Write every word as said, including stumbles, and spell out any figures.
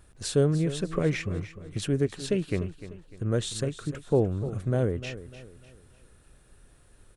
The ceremony of separation is with the Kosekin the most sacred form of marriage.